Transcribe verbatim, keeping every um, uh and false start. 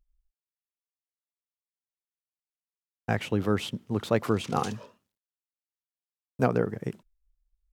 Actually, verse looks like verse nine. No, there we go. Eight.